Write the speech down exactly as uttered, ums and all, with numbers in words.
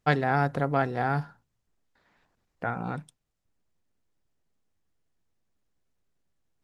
Trabalhar, trabalhar. Tá.